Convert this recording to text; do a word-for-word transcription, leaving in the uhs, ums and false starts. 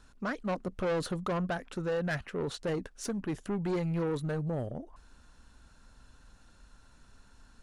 Might not the pearls have gone back to their natural state simply through being yours no more?